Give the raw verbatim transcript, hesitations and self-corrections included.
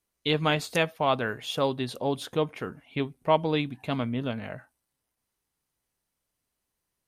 If my stepfather sold this old sculpture, he would probably become a millionaire.